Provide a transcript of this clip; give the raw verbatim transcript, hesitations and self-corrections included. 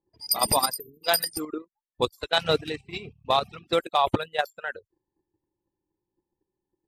పాపం ఆ సింగాన్ని చూడు, పుస్తకాన్ని వదిలేసి బాత్రూమ్ తోటి కాపులం చేస్తున్నాడు.